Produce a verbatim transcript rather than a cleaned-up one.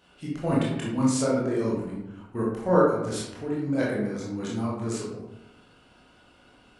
He pointed to one side of the opening, where part of the supporting mechanism was not visible.